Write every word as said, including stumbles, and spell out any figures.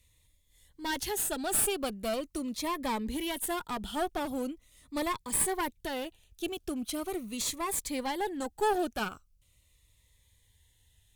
माझ्या समस्येबद्दल तुमच्या गांभीर्याचा अभाव पाहून मला असं वाटतंय की मी तुमच्यावर विश्वास ठेवायला नको होता.